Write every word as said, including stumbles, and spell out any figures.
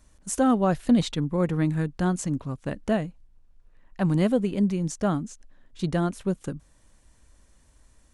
The star wife finished embroidering her dancing cloth that day, and whenever the Indians danced, she danced with them.